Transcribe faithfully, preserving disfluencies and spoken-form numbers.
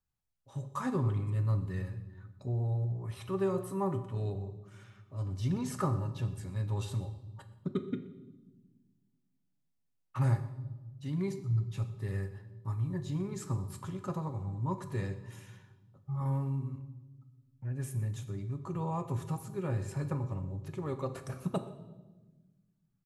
北海道の人間なんで、こう、人で集まると、あの、ジンギスカンになっちゃうんですよね、どうしても。はい。ジンギスカンになっちゃって、まあ、みんなジンギスカンの作り方とかもうまくて、うーん、あれですね、ちょっと胃袋をあとふたつぐらい埼玉から持ってけばよかったかな。